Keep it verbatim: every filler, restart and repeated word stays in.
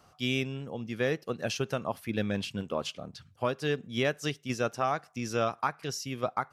gehen um die Welt und erschüttern auch viele Menschen in Deutschland. Heute jährt sich dieser Tag, dieser aggressive Akt